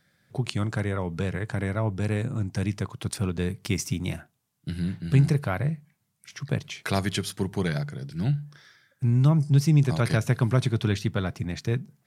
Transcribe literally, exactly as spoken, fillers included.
Cookie On, care era o bere, care era o bere întărită cu tot felul de chestii în ea. Uh-huh, uh-huh. Printre care și ciuperci. Claviceps purpurea, cred, nu? Nu, am, nu țin minte toate okay. astea, că îmi place că tu le știi pe latinește.